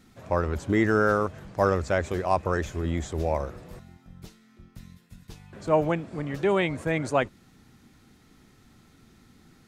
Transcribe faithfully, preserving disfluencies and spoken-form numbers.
Part of it's meter error, part of it's actually operational use of water. So when, when you're doing things like